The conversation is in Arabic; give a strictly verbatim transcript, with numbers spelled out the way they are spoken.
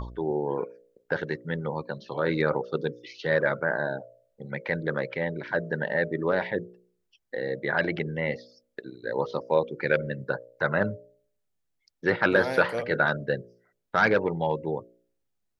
أخته اتاخدت منه وهو كان صغير، وفضل في الشارع بقى من مكان لمكان لحد ما قابل واحد آه، بيعالج الناس، الوصفات وكلام من ده. تمام، زي حلاق معاك الصحة اه. كده عندنا. فعجبه الموضوع،